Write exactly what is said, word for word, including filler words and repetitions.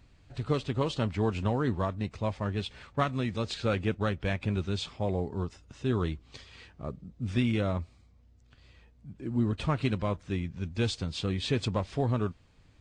To Coast to Coast, I'm George Noory. Rodney Clough, our guest. Rodney, let's uh, get right back into this hollow earth theory. Uh, the uh, we were talking about the, the distance. So you say it's about four hundred